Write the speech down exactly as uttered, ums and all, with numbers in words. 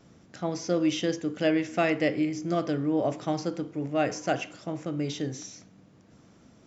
council wishes to clarify that it is not the role of council to provide such confirmations